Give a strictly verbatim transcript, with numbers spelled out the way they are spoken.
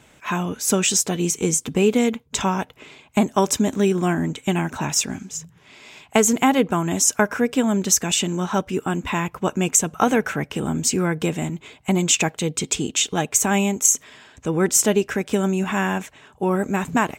how social studies is debated, taught, and ultimately learned in our classrooms. As an added bonus, our curriculum discussion will help you unpack what makes up other curriculums you are given and instructed to teach, like science, the word study curriculum you have, or mathematics.